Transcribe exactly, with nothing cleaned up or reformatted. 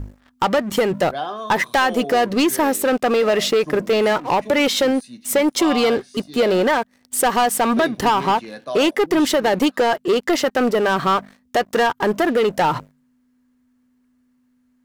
अबध्यन्त अष्टाधिकद्विसहस्रतमे वर्षे कृतेन operation Centurion इत्यनेन सह सम्बद्धाः एकत्रिंशदधिक एकशतं जनाः तत्र अन्तर्गणिताः।